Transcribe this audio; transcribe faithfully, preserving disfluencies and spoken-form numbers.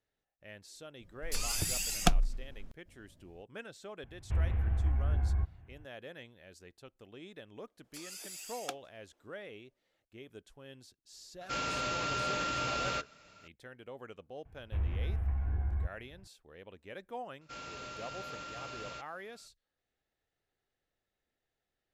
And Sonny Gray lines up in an outstanding pitcher's duel. Minnesota did strike for two runs in that inning as they took the lead and looked to be in control as Gray gave the Twins seven scoreless innings. However, he turned it over to the bullpen in the eighth. The Guardians were able to get it going with a double from Gabriel Arias.